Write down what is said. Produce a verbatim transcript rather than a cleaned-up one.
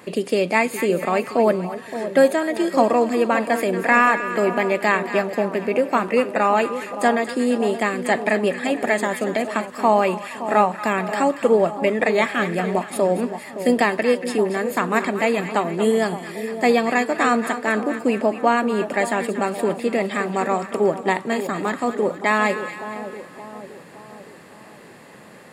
เอ ที เค ได้สี่ร้อยคนโดยเจ้าหน้าที่ของโรงพยาบาลเกษมราษฎร์โดยบรรยากาศยังคงเป็นไปด้วยความเรียบร้อยเจ้าหน้าที่มีการจัดระเบียบให้ประชาชนได้พักคอยรอการเข้าตรวจเว้นระยะห่างอย่างเหมาะสมซึ่งการเรียกคิวนั้นสามารถทำได้อย่างต่อเนื่องแต่อย่างไรก็ตามจากการพูดคุยพบว่ามีประชาชนบางส่วนที่เดินทางมารอตรวจและไม่สามารถเข้าตรวจได้